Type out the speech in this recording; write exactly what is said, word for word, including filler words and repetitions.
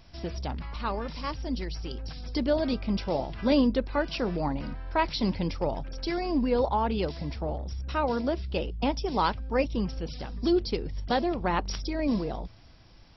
system, power passenger seat, stability control, lane departure warning, traction control, steering wheel audio controls, power liftgate, anti-lock braking system, Bluetooth, leather-wrapped steering wheel,